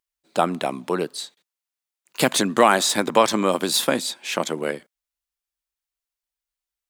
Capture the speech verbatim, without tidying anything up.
Dum-dum bullets. Captain Bryce had the bottom of his face shot away.